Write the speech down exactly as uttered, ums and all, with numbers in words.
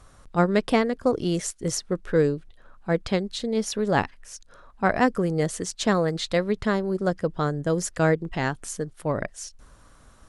Our mechanical ease is reproved, our tension is relaxed, our ugliness is challenged every time we look upon those garden paths and forests.